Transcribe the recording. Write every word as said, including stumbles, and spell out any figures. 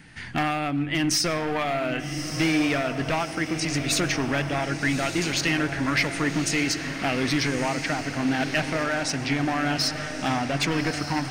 Um, and so uh, the uh, the dot frequencies, if you search for red dot or green dot, these are standard commercial frequencies. Uh, there's usually a lot of traffic on that. F R S and G M R S, uh, that's really good for conference